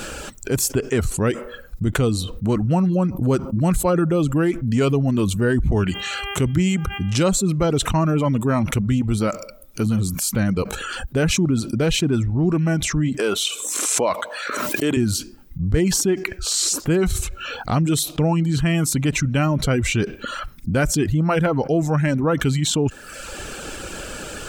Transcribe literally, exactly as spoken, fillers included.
it's the if, right? Because what one one what one fighter does great, the other one does very poorly. Khabib, just as bad as Conor is on the ground, Khabib is at as in his stand up. That shoot is that shit is rudimentary as fuck. It is basic, stiff. I'm just throwing these hands to get you down type shit. That's it. He might have an overhand right because he's so